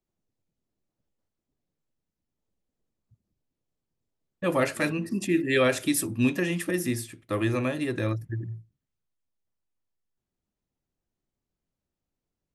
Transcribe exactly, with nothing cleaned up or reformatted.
Eu acho que faz muito sentido. Eu acho que isso, muita gente faz isso, tipo, talvez a maioria delas.